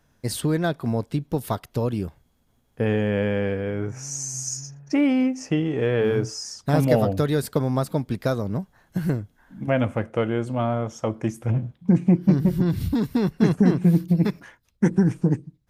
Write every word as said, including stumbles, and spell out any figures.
Me suena como tipo Factorio. Eh, sí, sí, Mm. es Nada más que como, Factorio es como más complicado, ¿no? bueno, Factorio es más autista.